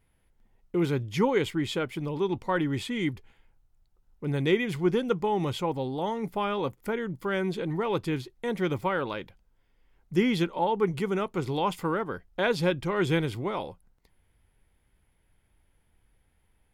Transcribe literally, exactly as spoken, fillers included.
It was a joyous reception the little party received. When the natives within the boma saw the long file of fettered friends and relatives enter the firelight. These had all been given up as lost forever, as had Tarzan as well.